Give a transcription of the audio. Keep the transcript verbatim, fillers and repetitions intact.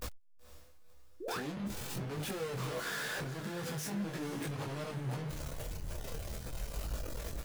Sí, de hecho, eso te iba a decir que, que nos jugaran un poco.